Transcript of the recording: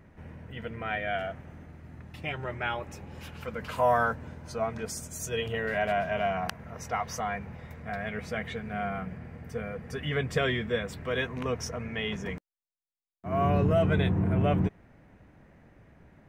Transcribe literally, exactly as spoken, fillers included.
even my uh, camera mount for the car. So I'm just sitting here at a, at a, a stop sign uh, intersection um, to, to even tell you this, but it looks amazing. Oh, loving it. I love it.